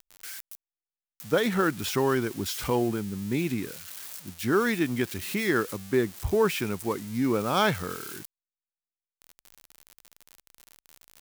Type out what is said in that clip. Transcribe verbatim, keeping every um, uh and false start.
They heard the story that was told in the media. The jury didn't get to hear a big portion of what you and I heard.